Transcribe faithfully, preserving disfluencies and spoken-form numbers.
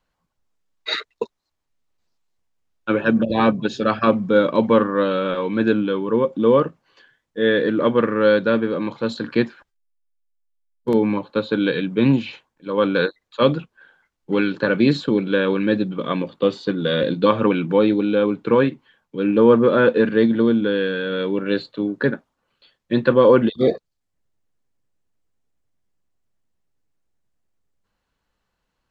انا بحب العب بصراحه بابر وميدل ولور. الابر ده بيبقى مختص الكتف ومختص ال- البنج اللي هو الصدر والترابيس، وال- والميدل بيبقى مختص ال- الظهر والباي وال- والتراي، واللور بيبقى الرجل وال- والريست وكده. انت بقى قول لي إيه؟